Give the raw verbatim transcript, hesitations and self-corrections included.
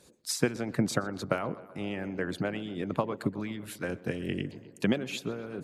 citizen concerns about, and there's many in the public who believe that they diminish the